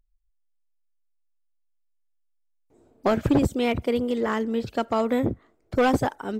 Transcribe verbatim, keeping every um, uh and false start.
और फिर इसमें ऐड करेंगे लाल मिर्च का पाउडर, थोड़ा सा